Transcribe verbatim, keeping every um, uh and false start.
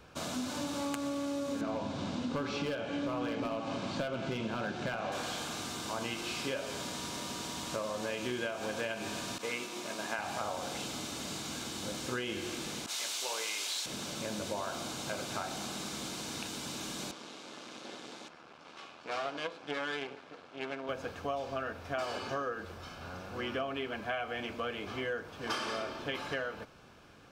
You know, per shift, probably about seventeen hundred cows on each shift. So and they do that within eight and a half hours with three employees in the barn at a time. Now in this dairy, even with a twelve hundred cow herd, we don't even have anybody here to uh, take care of the